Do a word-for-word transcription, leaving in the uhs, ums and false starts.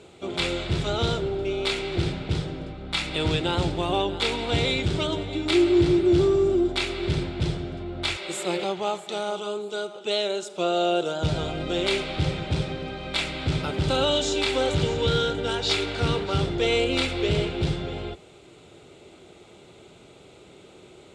And when I walked away from you, it's like I walked out on the best part of me. I thought she was the one I should call my baby.